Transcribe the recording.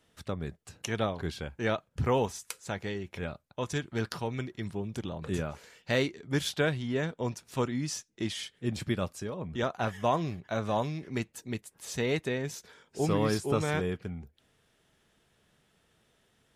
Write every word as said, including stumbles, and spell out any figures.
damit. Genau. Küssen. Ja, Prost, sage ich. Ja. Oder willkommen im Wunderland. Ja. Hey, wir stehen hier und vor uns ist... Inspiration. Ja, ein Wang, ein Wang mit, mit C Ds um so uns ist um. Das Leben.